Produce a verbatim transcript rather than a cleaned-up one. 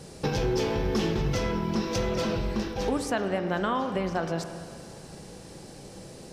Us saludem de nou des dels estudis